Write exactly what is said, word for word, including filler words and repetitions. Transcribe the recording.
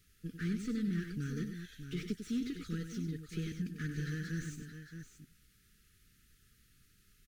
einzelne Merkmale durch gezielte Kreuzung mit Pferden anderer Rassen.